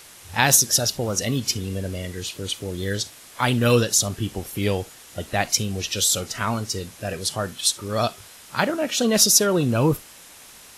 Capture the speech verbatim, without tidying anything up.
as successful as any team in Amander's first four years. I know that some people feel like that team was just so talented that it was hard to screw up. I don't actually necessarily know if